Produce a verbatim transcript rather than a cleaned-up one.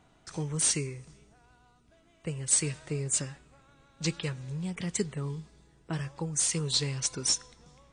com você. Tenha certeza de que a minha gratidão para com os seus gestos